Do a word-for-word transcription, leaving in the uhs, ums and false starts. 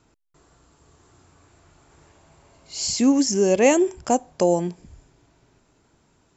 сюзерен cotton